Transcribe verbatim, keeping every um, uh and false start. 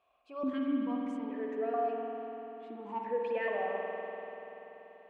She will have her books and her drawing. She will have her piano.